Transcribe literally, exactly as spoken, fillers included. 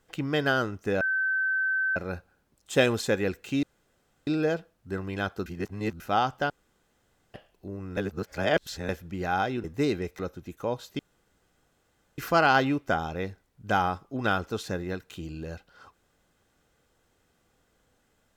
in Manhunter c'è un serial killer denominato Fata, un F B I deve a tutti i costi si farà aiutare da un altro serial killer.